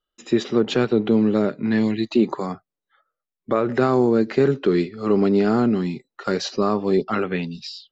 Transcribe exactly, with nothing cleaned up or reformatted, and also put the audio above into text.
Estis loĝata dum la neolitiko, baldaŭe keltoj, romianoj kaj slavoj alvenis.